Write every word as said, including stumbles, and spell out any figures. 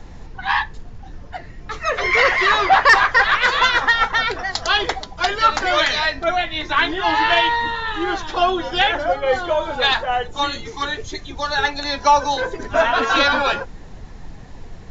I looked at it. I went his angles, mate. He was closed there. Yeah, you got to, you got to angle your goggles. That's the other one.